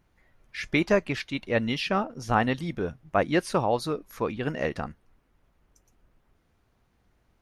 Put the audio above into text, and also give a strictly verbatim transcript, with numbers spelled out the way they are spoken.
Später gesteht er Nisha seine Liebe, bei ihr zu Hause vor ihren Eltern.